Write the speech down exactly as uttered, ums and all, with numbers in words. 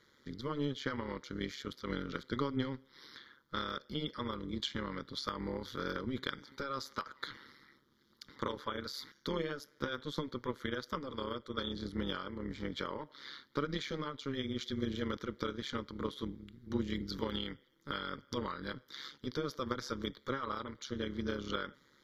dzwonić. Ja mam oczywiście ustawione, że w tygodniu i analogicznie mamy to samo w weekend. Teraz tak. Profiles. Tu, jest, tu są te profile standardowe, tutaj nic nie zmieniałem, bo mi się nie chciało. Traditional, czyli jeśli będziemy tryb traditional, to po prostu budzik dzwoni e, normalnie. I to jest ta wersja with prealarm, czyli jak widać, że